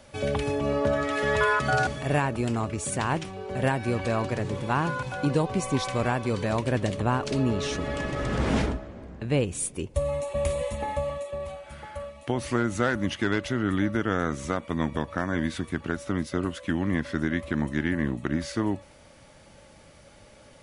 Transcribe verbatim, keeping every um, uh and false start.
Radio Novi Sad, Radio Beograd dva i dopisništvo Radio Beograda dva u Nišu. Vesti. Posle zajedničke večere lidera Zapadnog Balkana i visoke predstavnice Europske unije Federike Mogherini u Briselu,